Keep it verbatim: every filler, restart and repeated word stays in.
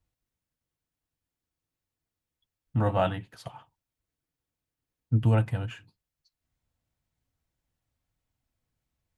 برافو عليك، صح. دورك يا باشا.